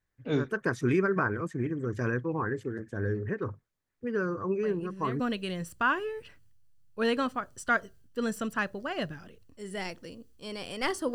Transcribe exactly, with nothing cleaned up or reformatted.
Là Ừ. tất cả xử lý văn bản đã xử lý được rồi, trả lời câu hỏi đã trả lời hết rồi. Bây giờ ông nghĩ Wait, nó còn... they're going to get inspired? Or are they going to start feeling some type of way about it? Exactly. And, and that's a